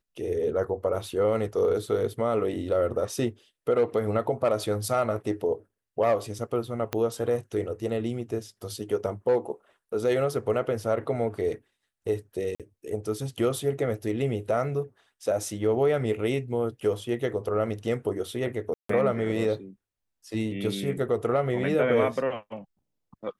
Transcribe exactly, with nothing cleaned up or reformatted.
que la comparación y todo eso es malo, y la verdad sí, pero pues una comparación sana, tipo, wow, si esa persona pudo hacer esto y no tiene límites, entonces yo tampoco. Entonces ahí uno se pone a pensar como que, este, entonces yo soy el que me estoy limitando, o sea, si yo voy a mi ritmo, yo soy el que controla mi tiempo, yo soy el que controla mi Entiendo, vida. sí. Si yo soy el Y que controla mi vida, coméntame más, pues... bro.